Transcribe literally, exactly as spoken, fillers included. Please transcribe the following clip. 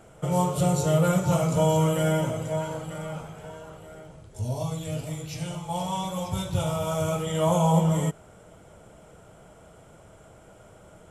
منتظر دقایق قایقی که ما رو به دریا می